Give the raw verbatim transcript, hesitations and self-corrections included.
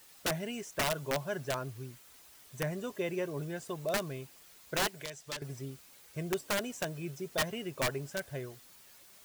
पहिरीं स्टार गौहर जान हुई, जंहिं जो कैरियर उणिवीह सौ ॿ में फ्रेड गैसबर्ग जी हिंदुस्तानी संगीत जी पहिरीं रिकॉर्डिंग सां ठहियो।